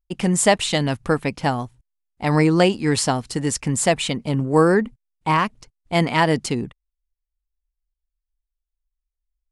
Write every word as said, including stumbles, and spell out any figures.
a conception of perfect health, and relate yourself to this conception in word, act, and attitude.